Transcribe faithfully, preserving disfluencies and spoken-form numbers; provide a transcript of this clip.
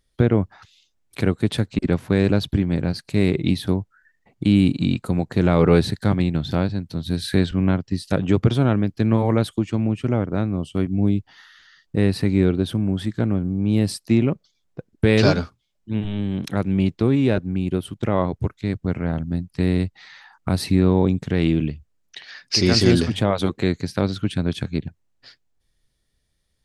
pero creo que Shakira fue de las primeras que hizo y, y como que labró ese camino, ¿sabes? Entonces es un artista, yo personalmente no la escucho mucho, la verdad, no soy muy eh, seguidor de su música, no es mi estilo, pero Claro. mm, admito y admiro su trabajo porque pues realmente ha sido increíble. ¿Qué Sí, canción sí. le- escuchabas o qué, qué estabas escuchando de Shakira?